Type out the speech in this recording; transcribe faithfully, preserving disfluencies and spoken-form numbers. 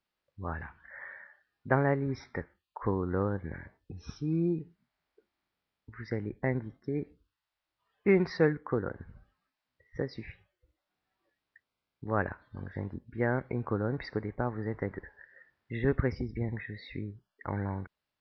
Voilà. Dans la liste colonne ici, vous allez indiquer une seule colonne. Ça suffit. Voilà, donc j'indique bien une colonne puisqu'au départ vous êtes à deux. Je précise bien que je suis en langue